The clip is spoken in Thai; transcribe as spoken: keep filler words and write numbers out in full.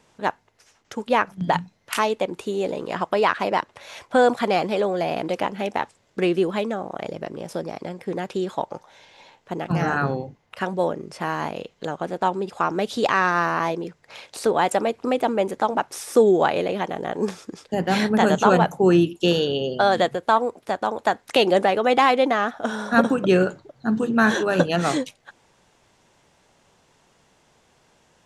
แบบทุกอย่างแบบให้เต็มที่อะไรเงี้ยเขาก็อยากให้แบบเพิ่มคะแนนให้โรงแรมด้วยการให้แบบรีวิวให้หน่อยอะไรแบบนี้ส่วนใหญ่นั่นคือหน้าที่ของพนักงานข้างบนใช่เราก็จะต้องมีความไม่ขี้อายมีสวยจะไม่ไม่จำเป็นจะต้องแบบสวยอะไรขนาดนั้นแต่ต้องเป็นคนชวนคุยเก่งเออแต่จะต้องจะต้องแต่เก่งเกินไปก็ไม่ได้ด้วยนะห้ามพูดเยอะห้ามพูดมากด้วยอย่างเงี้ยหรอ